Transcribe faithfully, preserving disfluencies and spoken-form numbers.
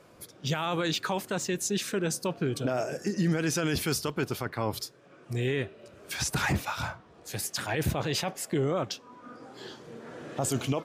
Ja, aber ich kaufe das jetzt nicht für das Doppelte. Na, ihm hätte ich es ja nicht fürs Doppelte verkauft. Nee. Fürs Dreifache. Fürs Dreifache, ich hab's gehört. Hast du einen Knopf